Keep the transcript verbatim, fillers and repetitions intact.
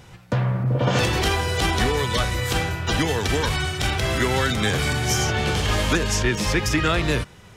Your life, your world, your news. This is sixty-nine News.